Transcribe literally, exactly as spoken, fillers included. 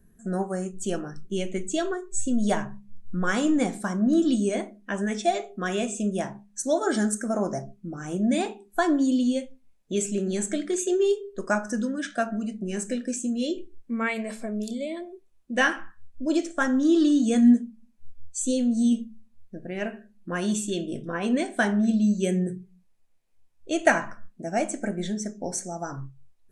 новая тема. И эта тема – семья. Meine Familie означает «моя семья». Слово женского рода. Meine Familie. Если несколько семей, то как ты думаешь, как будет несколько семей? Meine Familien. Да, будет Familien. Семьи. Например, мои семьи. Meine Familien. Итак, давайте пробежимся по словам.